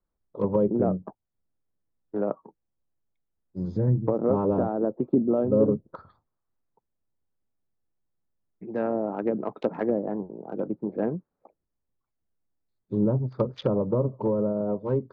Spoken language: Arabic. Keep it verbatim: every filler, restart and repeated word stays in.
لا. وفايكنج؟ لا. ازاي يا اسطى؟ اتفرجت على على بيكي بلايندرز. دارك. ده عجبني اكتر حاجه يعني، عجبتني فاهم. لا ما اتفرجتش على دارك ولا فايكنج.